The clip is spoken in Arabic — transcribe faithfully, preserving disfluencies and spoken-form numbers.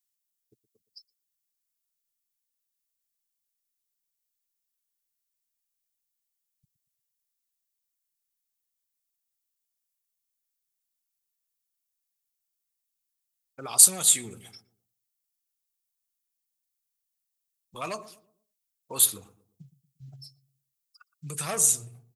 العاصمة سيول. غلط. أوسلو. بتهزر.